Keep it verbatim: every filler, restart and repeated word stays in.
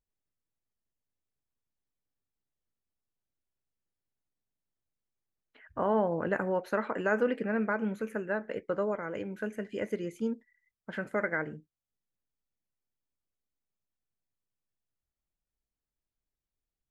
اه لا، هو بصراحه اللي عايزه اقول لك ان انا من بعد المسلسل ده بقيت بدور على اي مسلسل فيه آسر ياسين عشان اتفرج عليه.